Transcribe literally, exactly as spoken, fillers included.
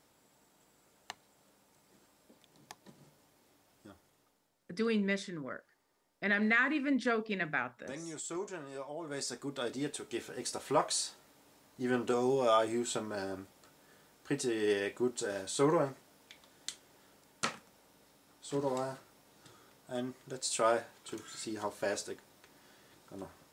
Yeah. Doing mission work. And I'm not even joking about this. When you're soldering, it's always a good idea to give extra flux, even though uh, I use some um, pretty uh, good uh, soldering. Solder wire. And let's try to see how fast it's gonna